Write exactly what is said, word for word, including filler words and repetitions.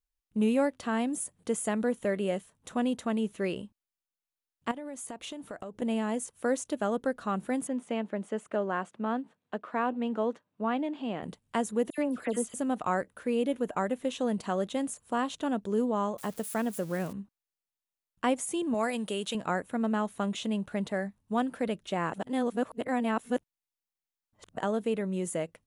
New York Times, December thirtieth, twenty twenty-three. At a reception for OpenAI's first developer conference in San Francisco last month, a crowd mingled, wine in hand, as withering criticism of art created with artificial intelligence flashed on a blue wall at the front of the room. "I've seen more engaging art from a malfunctioning printer," one critic jabbed. Elevator music.